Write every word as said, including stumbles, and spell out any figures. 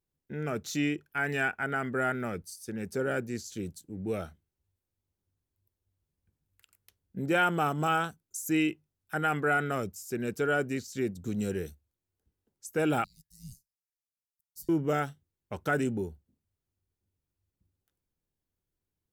nnọchi anya Anambra North Senatorial District ugbu a. Ndị ama ama si Anambra North Senatorial District gụnyere Stella Uba Ọkadigbo,